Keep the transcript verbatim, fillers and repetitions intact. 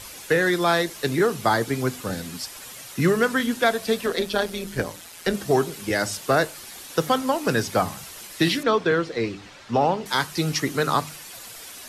fairy lights, and you're vibing with friends. You remember you've got to take your H I V pill. Important, yes, but the fun moment is gone. Did you know there's a long-acting treatment option?